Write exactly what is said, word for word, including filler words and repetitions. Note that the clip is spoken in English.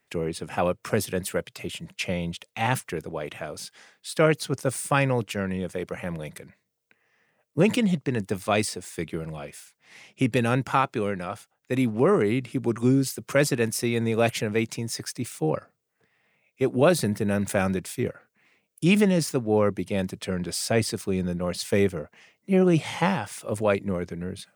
stories of how a president's reputation changed after the White House starts with the final journey of Abraham Lincoln. Lincoln had been a divisive figure in life. He'd been unpopular enough that he worried he would lose the presidency in the election of eighteen sixty-four. It wasn't an unfounded fear. Even as the war began to turn decisively in the North's favor, nearly half of white Northerners